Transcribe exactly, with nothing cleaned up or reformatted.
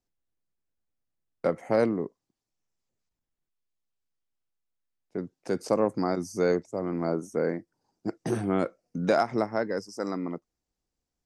طب حلو. تت- تتصرف معاه ازاي وتتعامل معاه ازاي؟ ده احلى حاجة اساسا لما نت...